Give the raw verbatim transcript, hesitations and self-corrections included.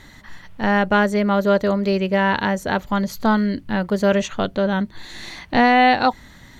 بعضی موضوعات عمده دیگه از افغانستان گزارش خواهد دادن.